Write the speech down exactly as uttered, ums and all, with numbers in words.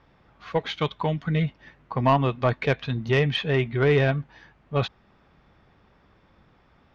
Foxtrot Company, commanded by Captain James A. Graham, was